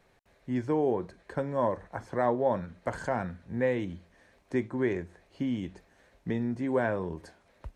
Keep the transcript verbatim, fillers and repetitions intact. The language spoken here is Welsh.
i ddod, cyngor, athrawon, bychan, neu, digwydd, hyd, mynd i weld.